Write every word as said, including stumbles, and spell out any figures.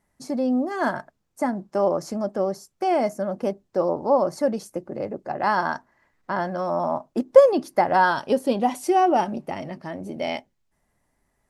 インスリンがちゃんと仕事をして、その血糖を処理してくれるから、あの、いっぺんに来たら、要するにラッシュアワーみたいな感じで、